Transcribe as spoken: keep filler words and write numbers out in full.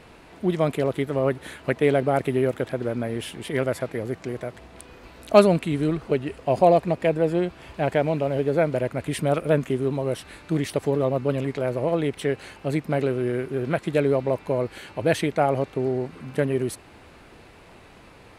úgy van kialakítva, hogy, hogy tényleg bárki gyönyörködhet benne és, és élvezheti az itt létet. Azon kívül, hogy a halaknak kedvező, el kell mondani, hogy az embereknek is, mert rendkívül magas turistaforgalmat bonyolít le ez a hallépcső, az itt meglévő megfigyelőablakkal, a besétálható gyönyörű